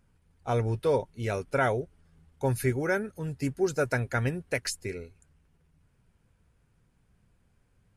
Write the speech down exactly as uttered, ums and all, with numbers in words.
El botó i el trau configuren un tipus de tancament tèxtil.